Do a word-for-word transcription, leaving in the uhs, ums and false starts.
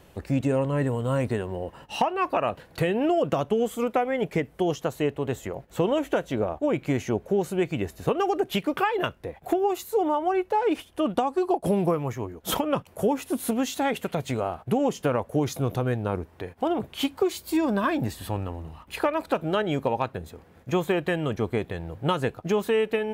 聞いてやらないでもないけども、花から天皇を打倒するために決闘した政党ですよ。その人たちが皇位継承をこうすべきですって、そんなこと聞くかいなって。皇室を守りたい人だけが考えましょうよ。そんな皇室潰したい人たちがどうしたら皇室のためになるって。まあでも聞く必要ないんですよ、そんなものは。聞かなくたって何言うか分かってるんですよ。女性天皇、女系天皇。なぜか。女性天